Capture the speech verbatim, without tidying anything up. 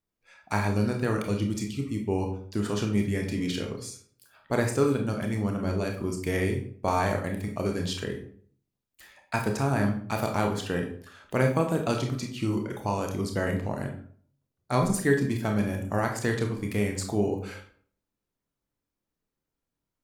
I had learned that there were L G B T Q people through social media and T V shows, but I still didn't know anyone in my life who was gay, bi, or anything other than straight. At the time, I thought I was straight, but I felt that L G B T Q equality was very important. I wasn't scared to be feminine or act stereotypically gay in school,